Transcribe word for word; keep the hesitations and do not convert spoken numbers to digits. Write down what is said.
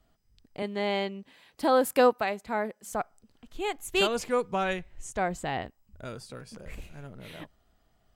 And then Telescope by Star... Star I can't speak. Telescope by... Starset. Oh, Starset. I don't know that.